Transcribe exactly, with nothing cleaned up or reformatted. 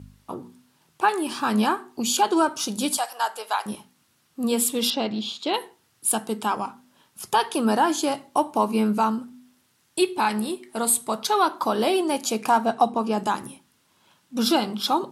Pani Hania usiadła przy dzieciach na dywanie. Nie słyszeliście? Zapytała. W takim razie opowiem wam. I pani rozpoczęła kolejne ciekawe opowiadanie. Brzęczą